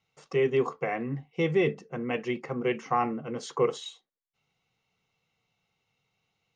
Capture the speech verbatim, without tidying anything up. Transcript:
Dydd uwchben hefyd yn medru cymryd rhan yn y sgwrs.